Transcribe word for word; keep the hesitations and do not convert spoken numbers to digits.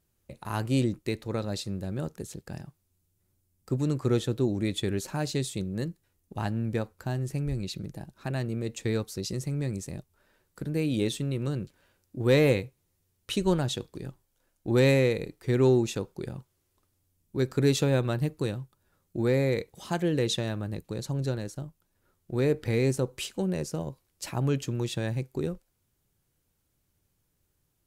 아기일 때 돌아가신다면 어땠을까요? 그분은 그러셔도 우리의 죄를 사하실 수 있는 완벽한 생명이십니다. 하나님의 죄 없으신 생명이세요. 그런데 이 예수님은 왜 피곤하셨고요? 왜 괴로우셨고요? 왜 그러셔야만 했고요? 왜 화를 내셔야만 했고요? 성전에서? 왜 배에서 피곤해서 잠을 주무셔야 했고요?